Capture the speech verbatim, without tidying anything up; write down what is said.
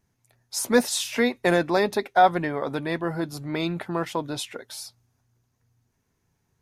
Smith Street and Atlantic Avenue are the neighborhood's main commercial districts.